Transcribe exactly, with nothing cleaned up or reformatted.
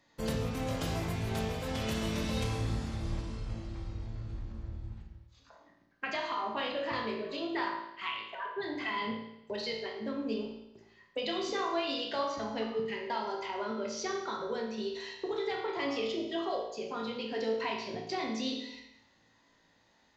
大家好，欢迎收看美国之音的海峡论坛，我是樊东宁。美中夏威夷高层会晤谈到了台湾和香港的问题，不过就在会谈结束之后，解放军立刻就派遣了战机